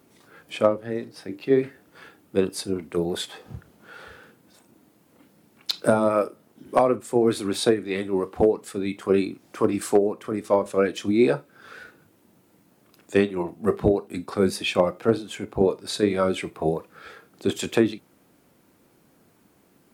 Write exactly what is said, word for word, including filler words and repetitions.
Show of hands, thank you. Minutes are endorsed. Uh, item four is to receive the annual report for the twenty twenty-four twenty-five financial year. The annual report includes the Shire President's report, the C E O's report, the strategic